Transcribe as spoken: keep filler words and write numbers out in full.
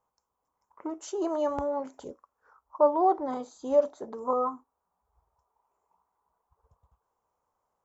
включи мне мультик холодное сердце два